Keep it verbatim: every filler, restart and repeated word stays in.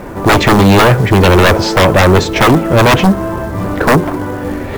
later in the year, which means I'm going to have to start down this tree, I imagine. Cool.